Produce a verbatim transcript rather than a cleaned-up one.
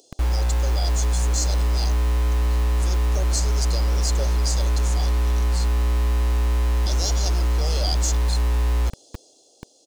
Multiple options for setting that. For the purpose of this demo, let's go ahead and set it to five minutes. And then have employee options.